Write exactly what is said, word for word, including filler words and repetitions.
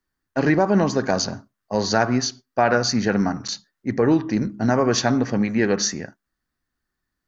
Arribaven els de casa, els avis, pares i germans, i per últim anava baixant la família Garcia.